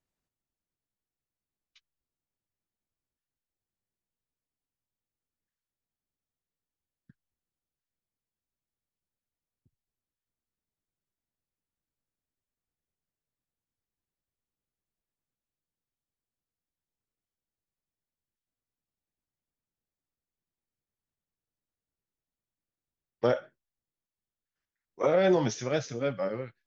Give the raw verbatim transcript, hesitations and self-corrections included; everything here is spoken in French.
Ouais, ouais, non, mais c'est vrai, c'est vrai, bah ouais.